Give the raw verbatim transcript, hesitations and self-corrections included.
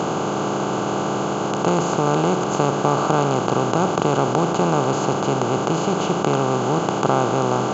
Тесла лекция по охране труда при работе на высоте две тысячи первый год правила